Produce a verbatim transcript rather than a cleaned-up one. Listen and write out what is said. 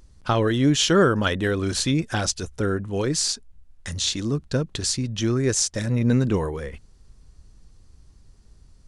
"How are you sure, my dear Lucy?" asked a third voice, and she looked up to see Julia standing in the doorway.